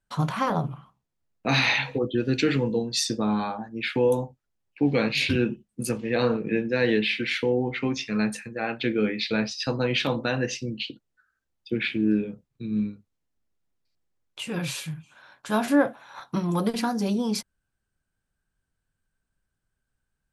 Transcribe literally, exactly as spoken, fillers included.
淘汰了吗？唉，我觉得这种东西吧，你说不管是怎么样，人家也是收收钱来参加这个，也是来相当于上班的性质的，就是嗯，确实，主要是，嗯，我对张杰印象。